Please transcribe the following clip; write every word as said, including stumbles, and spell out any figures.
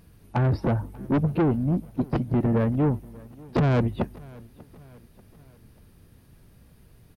asa ubwe ni ikigereranyo cyabyo.